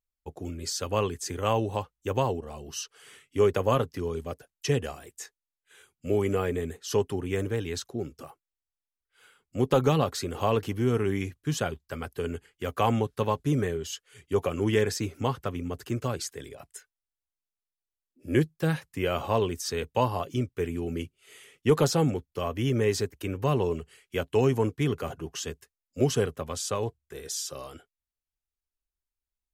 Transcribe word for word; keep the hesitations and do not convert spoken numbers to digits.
Kunnissa vallitsi rauha ja vauraus, joita vartioivat Jedit, muinainen soturien veljeskunta. Mutta galaksin halki vyöryi pysäyttämätön ja kammottava pimeys, joka nujersi mahtavimmatkin taistelijat. Nyt tähtiä hallitsee paha imperiumi, joka sammuttaa viimeisetkin valon ja toivon pilkahdukset musertavassa otteessaan.